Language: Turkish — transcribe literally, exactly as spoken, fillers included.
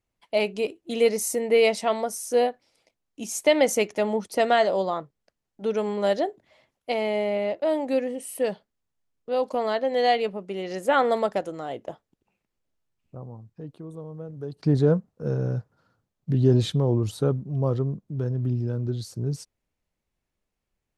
e, ge- ilerisinde yaşanması istemesek de muhtemel olan durumların e, öngörüsü ve o konularda neler yapabiliriz anlamak adınaydı. Tamam. Peki o zaman ben bekleyeceğim. Ee, bir gelişme olursa umarım beni bilgilendirirsiniz.